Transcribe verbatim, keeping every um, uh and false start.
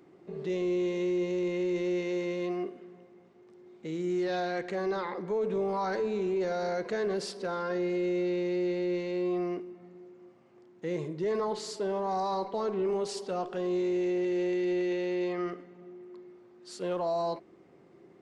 الدين إياك نعبد وإياك نستعين اهدنا الصراط المستقيم صراط